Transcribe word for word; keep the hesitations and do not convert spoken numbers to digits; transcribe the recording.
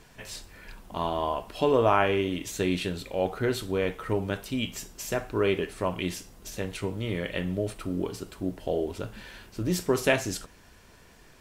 Uh, polarization occurs where chromatids separated from its centromere and move towards the two poles. So this process is